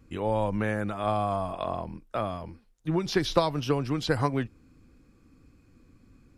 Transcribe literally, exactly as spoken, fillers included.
Oh, man. Uh, um, um, you wouldn't say Starvin' Jones. You wouldn't say Hungry.